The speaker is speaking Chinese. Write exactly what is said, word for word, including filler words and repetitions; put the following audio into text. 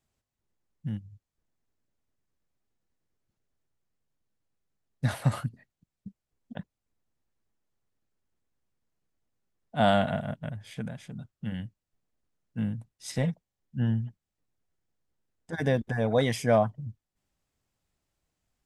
嗯，嗯嗯嗯，嗯是的，是的，嗯嗯，行，嗯，对对对，我也是哦。